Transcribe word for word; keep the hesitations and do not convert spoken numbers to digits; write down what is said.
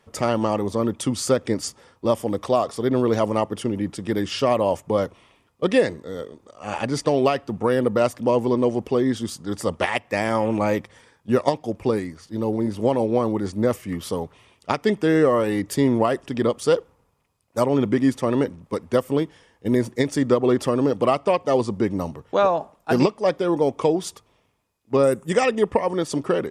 timeout. It was under two seconds left on the clock, so they didn't really have an opportunity to get a shot off. But, again, uh, I just don't like the brand of basketball Villanova plays. It's a back down like your uncle plays, you know, when he's one-on-one with his nephew. So I think they are a team ripe to get upset, not only in the Big East tournament, but definitely in the N C double A tournament. But I thought that was a big number. Well, It, it looked like they were going to coast, but you got to give Providence some credit.